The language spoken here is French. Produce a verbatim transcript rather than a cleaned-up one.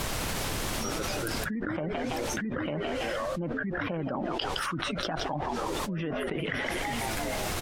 Plus près, plus près, mais plus près donc, foutu capon, où je tire.